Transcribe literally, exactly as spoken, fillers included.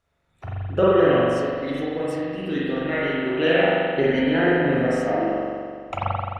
Dopo le nozze, gli fu consentito di tornare in Inghilterra e regnare come vassallo.